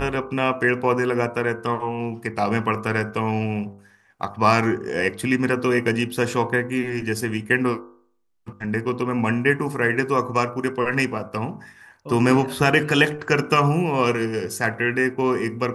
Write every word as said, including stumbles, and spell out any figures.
अपना पेड़ पौधे लगाता रहता हूँ, किताबें पढ़ता रहता हूँ, अखबार। एक्चुअली मेरा तो एक अजीब सा शौक है कि जैसे वीकेंड संडे को तो मैं मंडे टू फ्राइडे तो अखबार पूरे पढ़ नहीं पाता हूँ। तो मैं ओह वो यार। सारे कलेक्ट करता हूँ और सैटरडे को एक बार